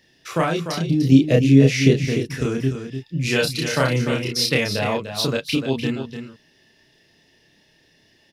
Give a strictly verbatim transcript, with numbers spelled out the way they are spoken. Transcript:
tried to do the edgiest shit they could just to try and make it stand out so that people didn't